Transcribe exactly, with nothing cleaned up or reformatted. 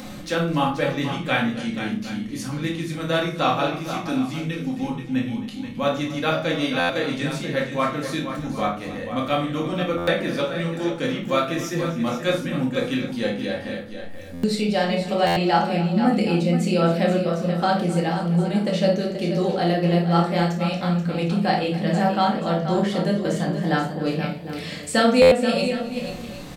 चंद माह पहले ही कायम की गई थी। इस हमले की जिम्मेदारी ताहाल किसी तंजीम ने कबूल नहीं की। वादी तिराह का ये इलाका एजेंसी हेडक्वार्टर से दूर वाक़ है। मकामी लोगों ने बताया कि जख्मियों को करीब वाक़ सेहत मरकज में मुंतकिल किया गया है। दूसरी जानिब कबायली इलाके हुकूमत एजेंसी और खैबर पख्तूनख्वा के ज़िला हमगू में तशद्दुद के दो अलग अलग वाक़यात में अमन कमेटी का एक रज़ाकार और दो शिद्दत पसंद हलाक हुए हैं। सऊदी अरब में